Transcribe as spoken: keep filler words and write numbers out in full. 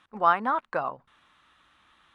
Why not go?